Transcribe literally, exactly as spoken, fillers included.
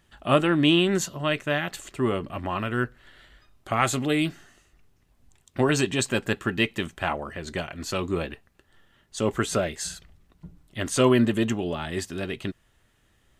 other means like that, through a, a monitor, possibly? Or is it just that the predictive power has gotten so good, so precise, and so individualized that it can